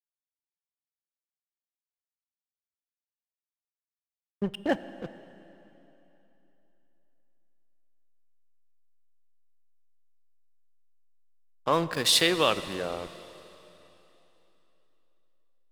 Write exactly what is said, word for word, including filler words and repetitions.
Kanka şey vardı ya.